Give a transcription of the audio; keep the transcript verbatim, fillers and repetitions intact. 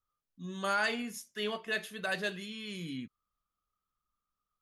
mas tem uma criatividade ali